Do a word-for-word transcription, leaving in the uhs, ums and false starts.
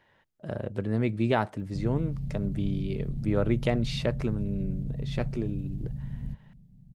آه، برنامج بيجي على التلفزيون كان بي بيوريك يعني الشكل من شكل